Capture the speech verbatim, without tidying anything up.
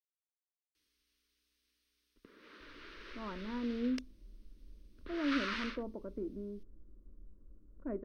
ก่อนหน้านี้ก็ยังเห็นทำตัวปกติดีใคร